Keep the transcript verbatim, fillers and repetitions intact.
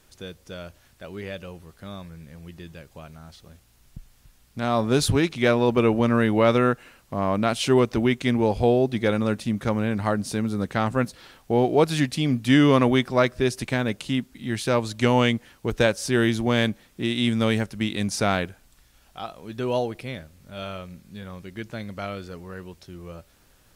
that uh, that we had to overcome, and, and we did that quite nicely. Now this week you got a little bit of wintry weather. Uh, not sure what the weekend will hold. You got another team coming in, Hardin-Simmons in the conference. Well, what does your team do on a week like this to kind of keep yourselves going with that series win, even though you have to be inside? Uh, we do all we can. Um, you know, the good thing about it is that we're able to uh,